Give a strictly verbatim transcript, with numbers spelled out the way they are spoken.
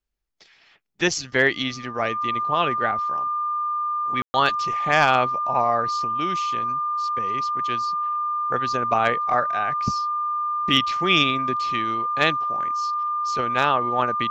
This is very easy to write the inequality graph from. We want to have our solution space, which is represented by our x, between the two endpoints. So now we want it